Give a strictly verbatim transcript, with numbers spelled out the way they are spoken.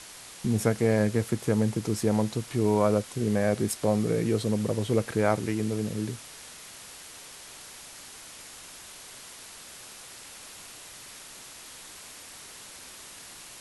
Mi sa che, che effettivamente tu sia molto più adatto di me a rispondere. Io sono bravo solo a crearli, gli indovinelli.